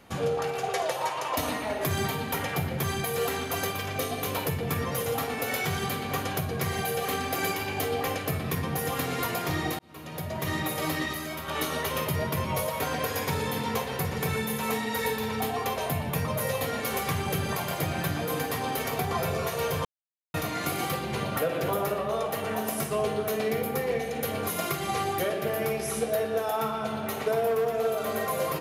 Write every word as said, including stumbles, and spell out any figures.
لما راح صدري من كان يسأل عن دواء